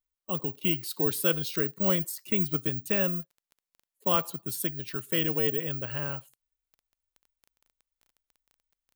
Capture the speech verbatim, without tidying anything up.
Uncle Keeg scores seven straight points. Kings within ten. Fox with the signature fadeaway to end the half.